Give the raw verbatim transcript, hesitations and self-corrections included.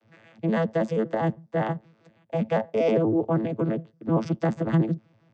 Niin näyttää siltä, että ehkä E U on niin kuin nyt noussut tässä vähän niin